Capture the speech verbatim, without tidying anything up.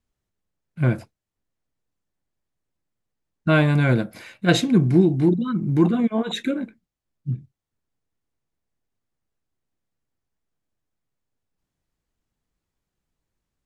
Evet. Aynen öyle. Ya şimdi bu buradan buradan yola çıkarak.